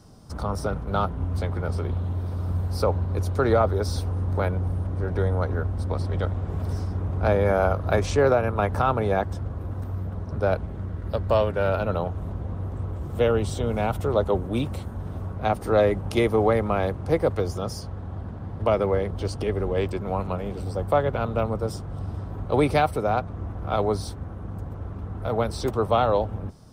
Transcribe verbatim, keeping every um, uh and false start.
It's constant, not synchronicity. So it's pretty obvious when you're doing what you're supposed to be doing. I uh, I share that in my comedy act, that about, uh, I don't know, very soon after, like a week after I gave away my pickup business, by the way, just gave it away, didn't want money, just was like, fuck it, I'm done with this. A week after that, I was, I went super viral.